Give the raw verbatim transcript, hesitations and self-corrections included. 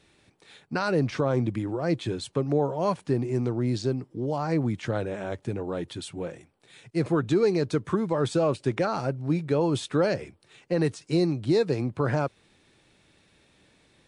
Not in trying to be righteous, but more often in the reason why we try to act in a righteous way. If we're doing it to prove ourselves to God, we go astray. And it's in giving, perhaps